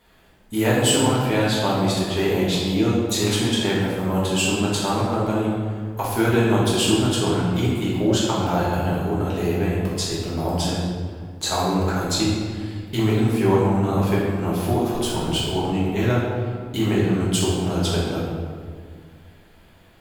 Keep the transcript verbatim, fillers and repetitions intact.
I atten syvoghalvfjerds var mister J H Neal tilsynshavende for Montezuma Tunnel Company og førte Montezuma-tunnelen ind i grusgravlejrene under lavaen på Table Mountain, Towson County, imellem fjorten hundrede og femten hundrede fod fra tunnelens åbning eller imellem to hundrede og tre hundrede.